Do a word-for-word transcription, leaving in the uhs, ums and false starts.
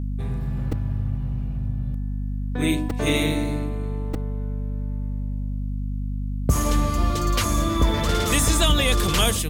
We here. This is only a commercial.